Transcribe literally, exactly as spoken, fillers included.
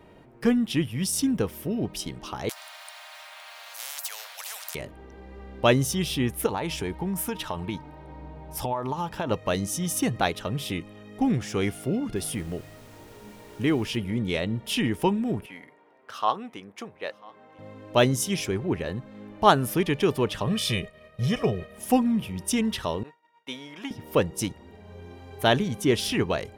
根植于心的服务品牌。一九五六年，本溪市自来水公司成立，从而拉开了本溪现代城市供水服务的序幕。六十余年栉风沐雨，扛鼎重任，本溪水务人伴随着这座城市一路风雨兼程，砥砺奋进，在历届市委、